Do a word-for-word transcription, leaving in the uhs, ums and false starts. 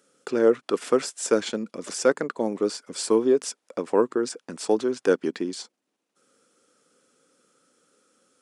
Declare the first session of the Second Congress of Soviets of Workers' and Soldiers' Deputies